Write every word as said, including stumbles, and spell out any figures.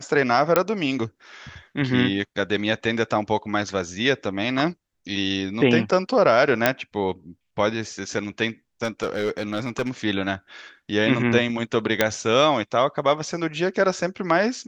treinava era domingo, uhum. que a academia tende a estar um pouco mais vazia também, né? E não Sim. tem tanto horário, né? Tipo, pode ser, você não tem tanto. Eu, nós não temos filho, né? E aí uhum. não tem muita obrigação e tal. Acabava sendo o dia que era sempre mais